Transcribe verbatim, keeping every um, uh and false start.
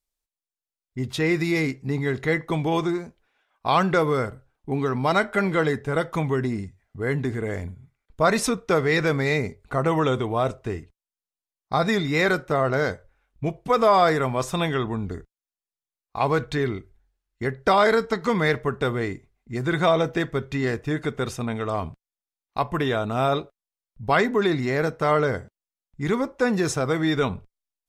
இச்செய்தியை நீங்கள் கேட்கும்போது ஆண்டவர் உங்கள் மனக்கண்களை திறக்கும்படி வேண்டுகிறேன். பரிசுத்த வேதமே கடவுளது வார்த்தை. அதில் ஏறத்தாழ முப்பதாயிரம் வசனங்கள் உண்டு. அவற்றில் எட்டாயிரத்துக்கும் மேற்பட்டவை எதிர்காலத்தை பற்றிய தீர்க்க தரிசனங்களாம். அப்படியானால் பைபிளில் ஏறத்தாழ இருபத்தஞ்சு சதவீதம்